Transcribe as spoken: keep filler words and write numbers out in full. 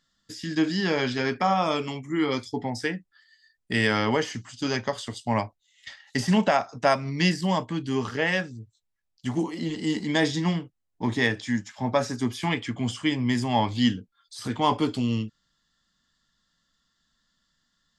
Style de vie, euh, j'y avais pas euh, non plus euh, trop pensé. Et euh, ouais, je suis plutôt d'accord sur ce point-là. Et sinon, ta, ta maison un peu de rêve, du coup, i- i- imaginons, ok, tu, tu prends pas cette option et que tu construis une maison en ville. Ce serait quoi un peu ton...